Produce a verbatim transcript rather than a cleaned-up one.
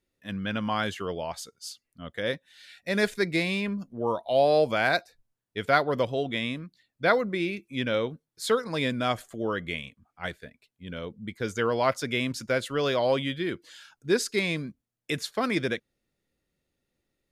and minimize your losses. Okay. And if the game were all that, if that were the whole game, that would be, you know, certainly enough for a game, I think, you know, because there are lots of games that that's really all you do. This game, it's funny that it